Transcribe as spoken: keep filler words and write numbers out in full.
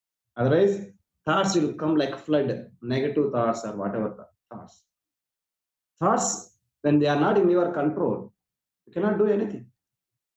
Otherwise, thoughts will come like flood, negative thoughts or whatever the thoughts. Thoughts, when they are not in your control, you cannot do anything.